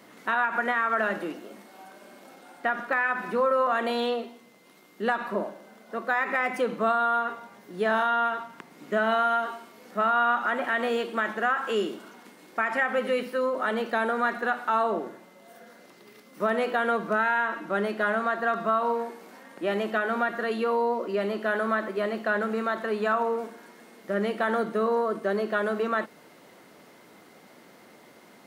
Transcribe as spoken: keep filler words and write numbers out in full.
હવે આપણને આવડવા જોઈએ. ટપકા જોડો અને લખો. તો કયા કયા છે? ભ, ય, ધ, ફ અને અને એક માત્ર એ. પાછળ આપણે જોઈશું અને કાનો માત્ર ઔ, ભને કાનો ભા, ભને કાનો માત્ર ભૌ, યને કાનો માત્ર યો, યને કાનો માત્ર યને કાનો બે માત્ર યૌ, ધને કાનો ધો, ધને કાનો બે માત્ર